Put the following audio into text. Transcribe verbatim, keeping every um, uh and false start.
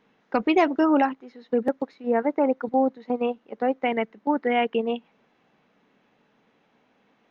Ka pidev kõhulahtisus võib lõpuks viia vedeliku puuduseni ja toitainete puudujäägini.